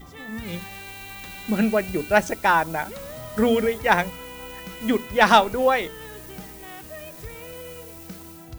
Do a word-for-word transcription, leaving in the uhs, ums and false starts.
มันวันหยุดราชการนะรู้หรือยังหยุดยาวด้วย